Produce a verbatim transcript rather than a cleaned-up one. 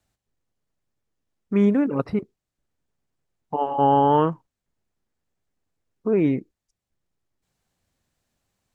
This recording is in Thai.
มีด้วยเหรอที่อ๋อเฮ้ย